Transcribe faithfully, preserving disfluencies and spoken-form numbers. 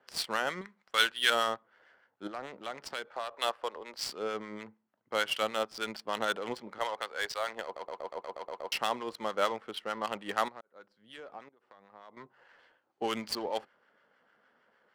SRAM, weil die ja Lang Langzeitpartner von uns ähm, bei Standard sind, waren halt, da muss man, kann man auch ganz ehrlich sagen, hier auch, auch, auch, auch, auch, auch, auch schamlos mal Werbung für SRAM machen, die haben halt, als wir angefangen haben und so auf